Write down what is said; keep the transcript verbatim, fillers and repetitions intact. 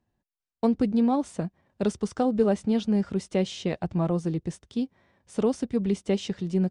Он поднимался, распускал белоснежные хрустящие от мороза лепестки с россыпью блестящих льдинок